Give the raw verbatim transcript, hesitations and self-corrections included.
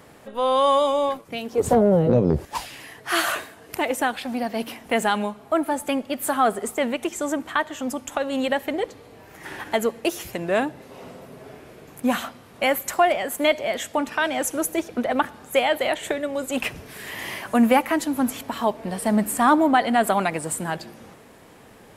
Thank you so much. Lovely. Da ist er auch schon wieder weg, der Samu. Und was denkt ihr zu Hause? Ist der wirklich so sympathisch und so toll, wie ihn jeder findet? Also ich finde, ja, er ist toll, er ist nett, er ist spontan, er ist lustig und er macht sehr, sehr schöne Musik. Und wer kann schon von sich behaupten, dass er mit Samu mal in der Sauna gesessen hat?